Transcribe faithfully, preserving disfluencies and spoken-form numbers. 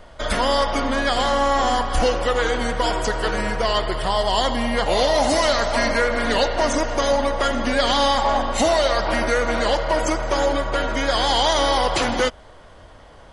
ਫੋਕਰੇ ਨੀ ਬਸ ਕਲੀ ਦਾ ਦਿਖਾਵਾ ਨੀ ਉਹ ਹੋਇਆ ਕਿ ਜੇ ਨਹੀਂ ਉਹ ਪਸਤਾਉਣ ਟੰਗਿਆ ਹੋਇਆ ਕਿ ਜੇ ਨਹੀਂ ਉਹ ਪਸਤਾਉਣ ਟੰਗਿਆ ਪਿੰਡ